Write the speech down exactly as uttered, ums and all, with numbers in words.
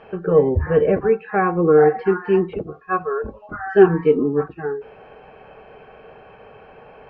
gold, but every traveler attempting to recover some didn't return.